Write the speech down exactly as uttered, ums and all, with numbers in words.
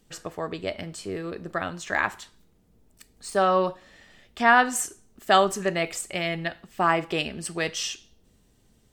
before we get into the Browns draft. So Cavs fell to the Knicks in five games, which